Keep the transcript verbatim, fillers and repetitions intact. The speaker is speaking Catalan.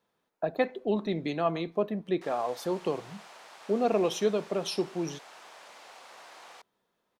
Aquest últim binomi pot implicar al seu torn una relació de pressuposició.